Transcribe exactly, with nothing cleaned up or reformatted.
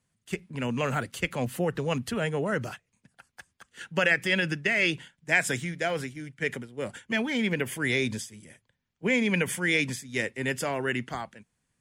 kick, you know, learn how to kick on fourth and one and two. I ain't gonna worry about it. But at the end of the day, that's a huge. That was a huge pickup as well. Man, we ain't even the free agency yet. We ain't even the free agency yet, and it's already popping.